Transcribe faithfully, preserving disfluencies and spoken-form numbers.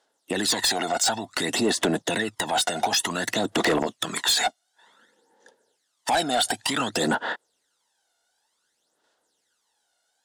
ja lisäksi olivat savukkeet hiestönettä reittä vasten kostuneet käyttökelvottomiksi. Vaimeasti kiroten